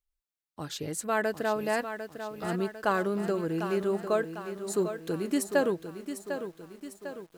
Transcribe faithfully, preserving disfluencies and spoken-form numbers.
अशेंच वाडत रावल्यार आमी काडून दवरिल्ली रोकड सोंपतली दिसता रूप.